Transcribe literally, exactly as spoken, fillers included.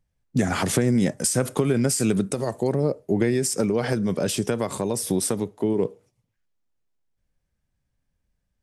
يعني حرفيا يعني ساب كل الناس اللي بتتابع كورة وجاي يسأل واحد ما بقاش يتابع خلاص وساب الكورة.